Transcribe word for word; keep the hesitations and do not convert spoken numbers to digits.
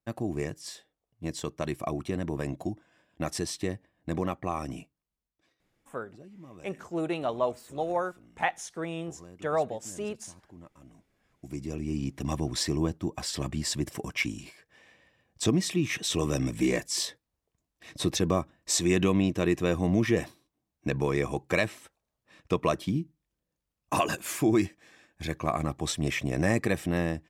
Jakou věc? Něco tady v autě nebo venku, na cestě nebo na pláni? Including a low floor, pet screens, durable seats. Uviděl její tmavou siluetu a slabý svit v očích. Co myslíš slovem věc? Co třeba svědomí tady tvého muže? Nebo jeho krev? To platí? Ale fuj, řekla Anna posměšně. Ne, krev ne,